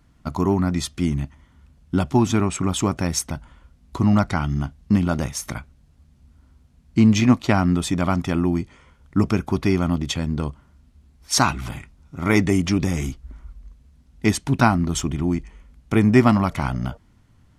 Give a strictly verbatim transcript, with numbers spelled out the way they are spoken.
a corona di spine, la posero sulla sua testa con una canna nella destra. Inginocchiandosi davanti a lui, lo percuotevano dicendo «Salve, re dei Giudei!» e sputando su di lui prendevano la canna